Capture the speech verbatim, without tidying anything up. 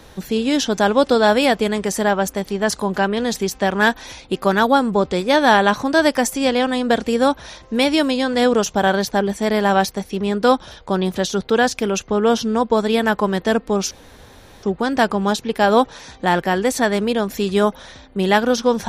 Cillo y Sotalbo todavía tienen que ser abastecidas con camiones cisterna y con agua embotellada. La Junta de Castilla y León ha invertido medio millón de euros para restablecer el abastecimiento con infraestructuras que los pueblos no podrían acometer por su cuenta, como ha explicado la alcaldesa de Mironcillo, Milagros González.